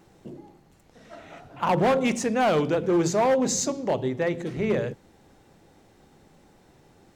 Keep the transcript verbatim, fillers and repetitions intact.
I want you to know that there was always somebody they could hear